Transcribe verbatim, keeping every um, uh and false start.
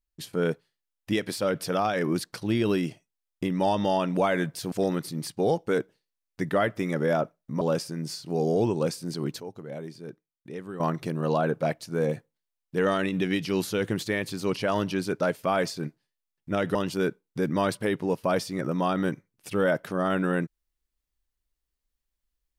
for the episode today. It was clearly, in my mind, weighted to performance in sport. But the great thing about my lessons, well, all the lessons that we talk about, is that everyone can relate it back to their their own individual circumstances or challenges that they face. And no grunge that, that most people are facing at the moment throughout Corona. And